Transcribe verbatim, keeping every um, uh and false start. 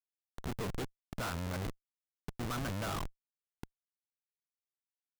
tổ chức đảng và ban lãnh đạo